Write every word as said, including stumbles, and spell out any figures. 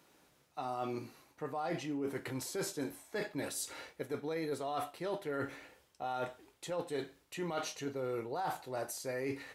um, provide you with a consistent thickness. If the blade is off kilter, uh, tilt it too much to the left, let's say,